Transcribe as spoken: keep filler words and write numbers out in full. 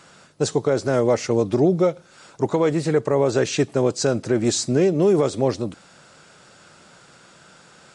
насколько я знаю, вашего друга, руководителя правозащитного центра «Весны», ну и, возможно,